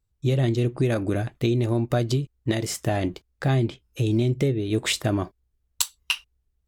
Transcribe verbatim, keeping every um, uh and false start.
y'erangi erikwiragura teineho mpagi nari stand kandi eine entebe y'okushutamaho.